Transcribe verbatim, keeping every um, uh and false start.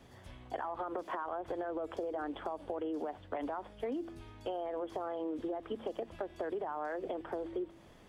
at Alhambra Palace, and they're located on twelve forty West Randolph Street. And we're selling V I P tickets for thirty dollars, and proceeds